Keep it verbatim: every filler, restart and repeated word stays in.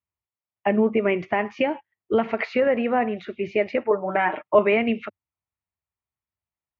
En última instància, l'afecció deriva en insuficiència pulmonar o bé en infecció.